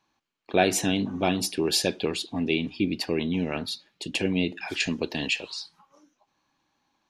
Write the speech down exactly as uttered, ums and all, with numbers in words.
Glycine binds to receptors on the inhibitory neurons to terminate action potentials.